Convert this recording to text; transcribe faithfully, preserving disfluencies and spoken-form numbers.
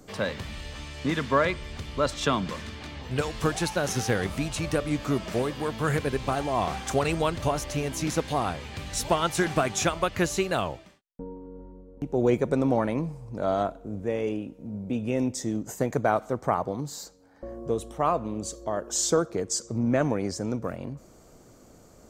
Take. Need a break? Let's Chumba. No purchase necessary. V G W Group. Void where prohibited by law. twenty-one plus T N C supply. Sponsored by Chumba Casino. People wake up in the morning. Uh, they begin to think about their problems. Those problems are circuits of memories in the brain.